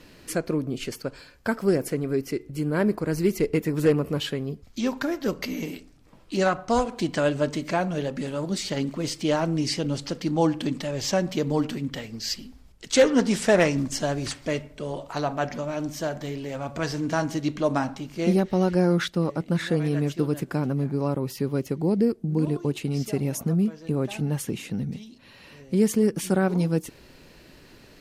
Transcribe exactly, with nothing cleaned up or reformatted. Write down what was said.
сотрудничества. Как вы оцениваете динамику развития этих взаимоотношений? Я credo che i rapporti tra il Vaticano e la Bielorussia in questi anni siano stati molto interessanti e molto intensi. C'è una differenza rispetto alla maggioranza delle rappresentanze diplomatiche. Я полагаю, что отношения между Ватиканом и Белоруссией в эти годы были очень интересными и очень насыщенными. Если сравнивать